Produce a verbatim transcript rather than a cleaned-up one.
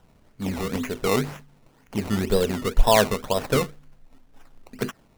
user interface, gives you the ability to pause a cluster,